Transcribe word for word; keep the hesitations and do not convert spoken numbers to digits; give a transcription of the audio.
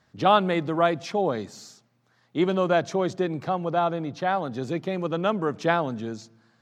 John made the right choice, even though that choice didn't come without any challenges. It came with a number of challenges,